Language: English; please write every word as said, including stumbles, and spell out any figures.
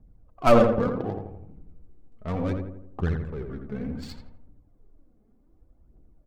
I like purple. I don't like grape flavored things.